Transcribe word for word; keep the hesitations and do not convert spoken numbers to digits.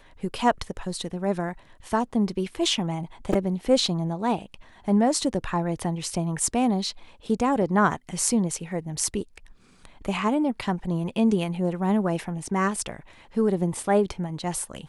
who kept the post of the river, thought them to be fishermen that had been fishing in the lake, and most of the pirates understanding Spanish, he doubted not as soon as he heard them speak. They had in their company an Indian who had run away from his master, who would have enslaved him unjustly.